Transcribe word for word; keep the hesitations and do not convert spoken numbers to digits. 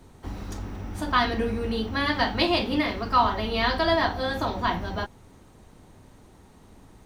สไตล์มันดูยูนิคมากแบบไม่เห็นที่ไหนมาก่อนอะไรเงี้ยก็เลยแบบเออสงสัยแบบ